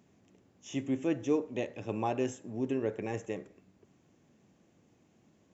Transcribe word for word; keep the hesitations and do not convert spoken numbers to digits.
she prefer joke that her mothers wouldn't recognise them